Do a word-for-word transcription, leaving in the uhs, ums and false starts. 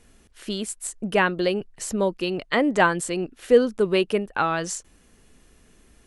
Feasts, gambling, smoking, and dancing filled the vacant hours.